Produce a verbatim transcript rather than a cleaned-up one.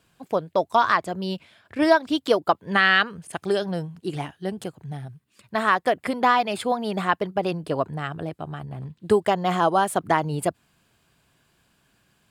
ฝนตกก็อาจจะมีเรื่องที่เกี่ยวกับน้ำสักเรื่องนึงอีกแล้วเรื่องเกี่ยวกับน้ำนะคะเกิดขึ้นได้ในช่วงนี้นะคะเป็นประเด็นเกี่ยวกับน้ำอะไรประมาณนั้นดูกันนะคะว่าสัปดาห์นี้จะ